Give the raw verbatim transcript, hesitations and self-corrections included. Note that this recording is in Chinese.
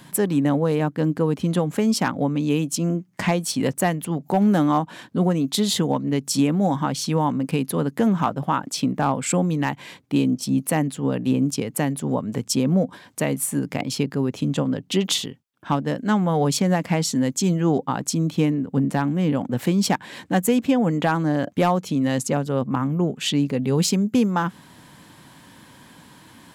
这里呢，我也要跟各位听众分享，我们也已经开启了赞助功能哦。如果你支持我们的节目哈，希望我们可以做得更好的话，请到说明栏点击赞助的连结，赞助我们的节目。再次感谢各位听众的支持。好的，那么我现在开始呢，进入啊今天文章内容的分享。那这一篇文章呢，标题呢叫做“忙碌是一个流行病吗？”